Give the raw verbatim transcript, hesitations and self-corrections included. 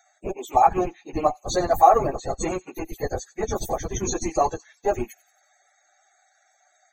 Modus Magnum, indem man aus seinen Erfahrungen aus Jahrzehnten Tätigkeit als Wirtschaftsforscher die Schlusserzielt lautet, der Weg